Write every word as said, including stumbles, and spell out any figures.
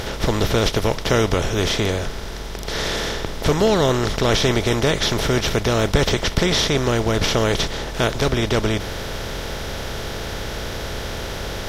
from the first of October this year. For more on glycemic index and foods for diabetics, please see my website at w w w